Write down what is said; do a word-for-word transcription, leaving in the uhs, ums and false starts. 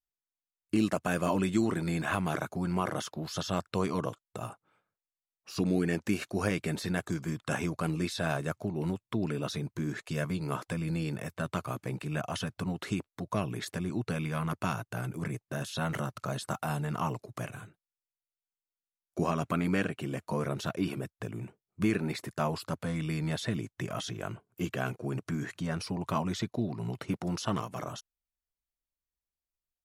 Iltapäivä oli juuri niin hämärä kuin marraskuussa saattoi odottaa. Sumuinen tihku heikensi näkyvyyttä hiukan lisää ja kulunut tuulilasin pyyhkiä vingahteli niin, että takapenkille asettunut hippu kallisteli uteliaana päätään yrittäessään ratkaista äänen alkuperän. Kuhala pani merkille koiransa ihmettelyn, virnisti taustapeiliin ja selitti asian, ikään kuin pyyhkiän sulka olisi kuulunut hipun sanavarasta.